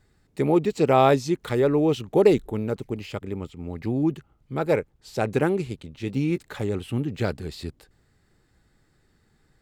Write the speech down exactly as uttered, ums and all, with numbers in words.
تِمَو دِژ راے زِ خیل اوس گۄڈَے کُنہِ نتہٕ کُنہِ شکلہِ منٛز موٗجوٗد، مگر سدرنگ ہٮ۪کہِ جدید خیل سُنٛد جد ٲسِتھ۔